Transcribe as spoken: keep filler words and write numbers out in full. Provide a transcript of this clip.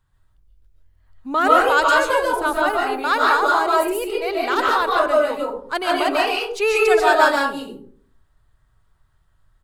મારો પાછળનો મુસાફર વિમાનમાં મારી સીટને લાત મારતો રહ્યો અને મને ચીડ ચડવા લાગી.